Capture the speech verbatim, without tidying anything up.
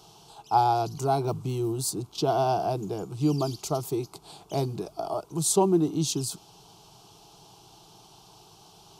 uh, drug abuse and uh, human traffic, and uh, so many issues.